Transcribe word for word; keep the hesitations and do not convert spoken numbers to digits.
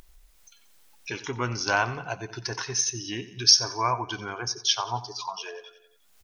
Quelques bonnes âmes avaient peut-être essayé de savoir où demeurait cette charmante étrangère.